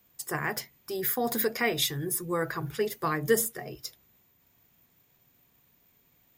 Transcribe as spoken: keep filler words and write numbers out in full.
Instead, the fortifications were complete by this date.